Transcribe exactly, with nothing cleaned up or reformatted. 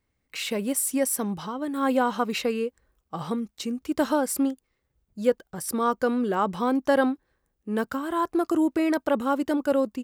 क्षयस्य सम्भावनायाः विषये अहं चिन्तितः अस्मि, यत् अस्माकं लाभान्तरं नकारात्मकरूपेण प्रभावितं करोति।